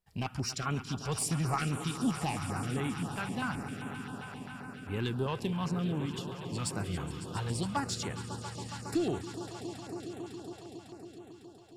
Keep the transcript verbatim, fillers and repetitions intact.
na puszczanki, podsyrywanki i tak dalej, i tak dalej. Wiele by o tym można mówić, zostawiamy. Ale zobaczcie, tu